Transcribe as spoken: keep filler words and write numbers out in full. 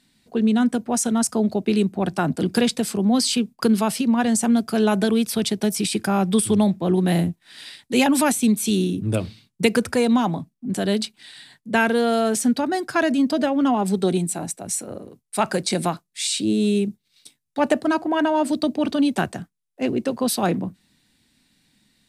culminantă poate să nască un copil important. Îl crește frumos și când va fi mare înseamnă că l-a dăruit societății și că a adus un om pe lume. De ea nu va simți da. decât că e mamă, înțelegi? Dar uh, sunt oameni care dintotdeauna au avut dorința asta să facă ceva și poate până acum n-au avut oportunitatea. Ei, uite că o să o aibă.